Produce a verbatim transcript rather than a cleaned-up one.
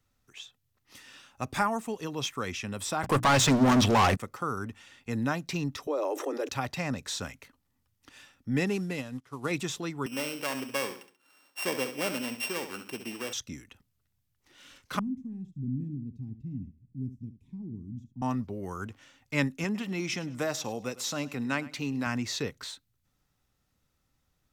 A powerful illustration of sacrificing one's life occurred in nineteen twelve when the Titanic sank. Many men courageously remained on the boat so that women and children could be rescued. Contrast the men of the Titanic with the cowards on board an Indonesian vessel that sank in nineteen ninety-six.